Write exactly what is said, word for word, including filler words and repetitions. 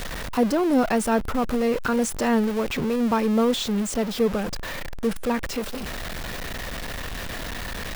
I don't know as I properly understand what you mean by emotion, said Hubert, reflectively.